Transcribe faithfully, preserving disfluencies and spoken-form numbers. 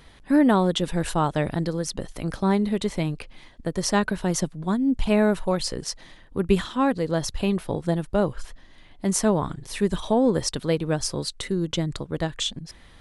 Her knowledge of her father and Elizabeth inclined her to think that the sacrifice of one pair of horses would be hardly less painful than of both, and so on through the whole list of Lady Russell's too gentle reductions.